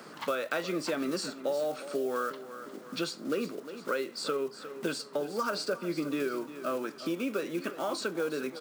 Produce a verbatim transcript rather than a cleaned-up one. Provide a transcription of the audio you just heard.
But as you can see, I mean, this is all for just labeled, right? So there's a lot of stuff you can do uh, with Kiwi, but you can also go to the